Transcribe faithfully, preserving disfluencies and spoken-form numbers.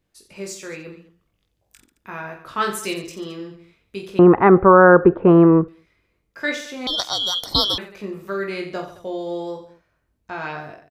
history, uh, Constantine became emperor, became Christian, converted the whole uh,